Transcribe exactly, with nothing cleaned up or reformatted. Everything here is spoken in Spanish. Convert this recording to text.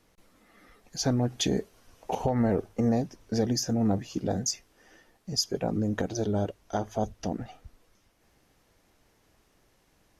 Esa noche, Homer y Ned realizan una vigilancia, esperando encarcelar a Fat Tony.